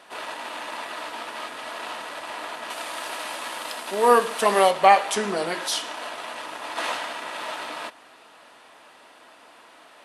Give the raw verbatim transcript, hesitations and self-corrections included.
We're coming up about two minutes.